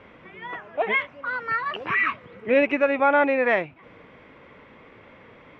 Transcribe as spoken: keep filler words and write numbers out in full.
Ini kita di mana nih, Rey?